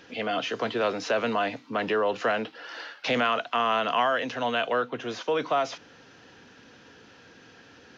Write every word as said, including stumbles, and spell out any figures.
came out SharePoint two thousand seven, my, my dear old friend, came out on our internal network, which was fully classified.